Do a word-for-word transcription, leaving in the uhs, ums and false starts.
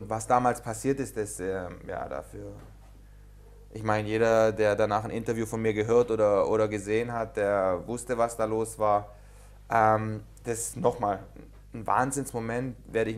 was damals passiert ist, das, äh, ja, dafür, ich meine, jeder, der danach ein Interview von mir gehört oder, oder gesehen hat, der wusste, was da los war. Ähm, das nochmal, ein Wahnsinnsmoment, werde ich